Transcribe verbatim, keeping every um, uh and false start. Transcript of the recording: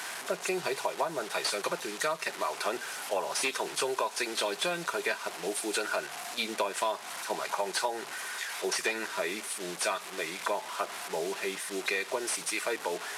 北京喺台灣問題上不斷加劇矛盾，俄羅斯同中國正在將佢嘅核武庫進行現代化同埋擴充。奧斯汀喺負責美國核武器庫嘅軍事指揮部